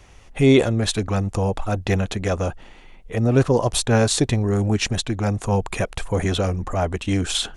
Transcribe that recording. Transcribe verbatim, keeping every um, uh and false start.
He and Mister Glenthorpe had dinner together, in the little upstairs sitting-room which Mister Glenthorpe kept for his own private use.